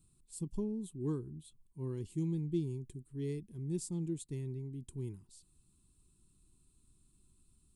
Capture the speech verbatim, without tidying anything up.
Suppose words, or a human being, to create a misunderstanding between us.